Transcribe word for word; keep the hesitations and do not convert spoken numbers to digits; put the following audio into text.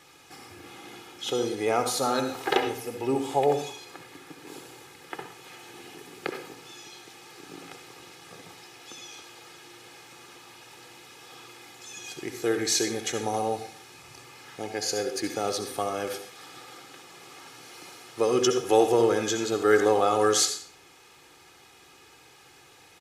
Show you the outside with the blue hole. three thirty signature model. Like I said, a two thousand five. Volvo engines are very low hours.